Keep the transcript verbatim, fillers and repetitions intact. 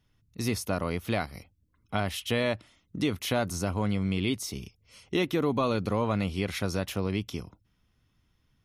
зі старої фляги. А ще дівчат з загонів міліції, які рубали дрова не гірше за чоловіків.